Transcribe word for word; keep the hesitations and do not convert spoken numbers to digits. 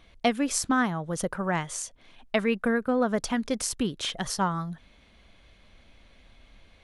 Every smile was a caress, every gurgle of attempted speech a song.